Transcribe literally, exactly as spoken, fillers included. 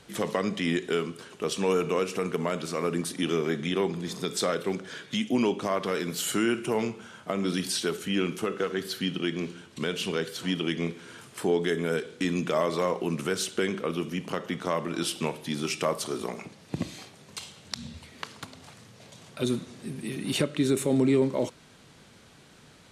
Verband, die äh, das neue Deutschland, gemeint ist allerdings Ihre Regierung, nicht eine Zeitung, die UNO-Charta ins Feuilleton angesichts der vielen völkerrechtswidrigen, menschenrechtswidrigen Vorgänge in Gaza und Westbank. Also wie praktikabel ist noch diese Staatsräson? Also ich habe diese Formulierung auch